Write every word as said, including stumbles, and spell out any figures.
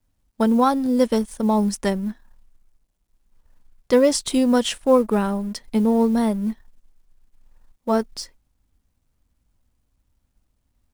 when one liveth amongst them. There is too much foreground in all men. What